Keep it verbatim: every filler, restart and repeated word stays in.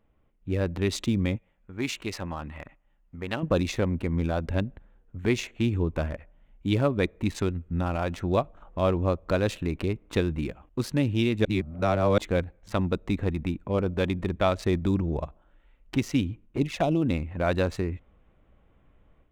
यह दृष्टि में विष के समान है। बिना परिश्रम के मिला धन विष ही होता है। यह व्यक्ति सुन नाराज हुआ और वह कलश लेके चल दिया। उसने हीरे जवाहरात कर संपत्ति खरीदी और दरिद्रता से दूर हुआ। किसी ईर्ष्यालु ने राजा से